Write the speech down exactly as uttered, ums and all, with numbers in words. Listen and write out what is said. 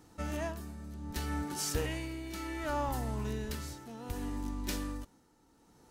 Say all is